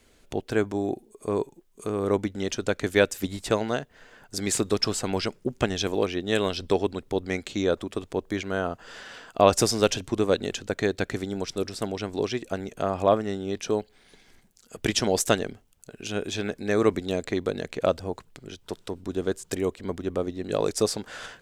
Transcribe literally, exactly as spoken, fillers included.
potrebu uh, robiť niečo také viac viditeľné, v zmysle, do čoho sa môžem úplne že vložiť. Nie len, že dohodnúť podmienky a túto podpíšme, a, ale chcel som začať budovať niečo také, také výnimočné, do čoho sa môžem vložiť a, a hlavne niečo, pričom ostanem. Že, že ne, neurobiť nejaké iba nejaké ad hoc, že toto bude vec, tri roky ma bude baviť, idem ďalej. Chcel som